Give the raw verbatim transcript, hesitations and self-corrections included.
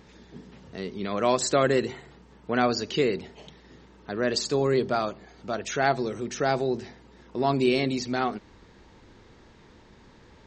And, you know, it all started when I was a kid. I read a story about, about a traveler who traveled along the Andes Mountain.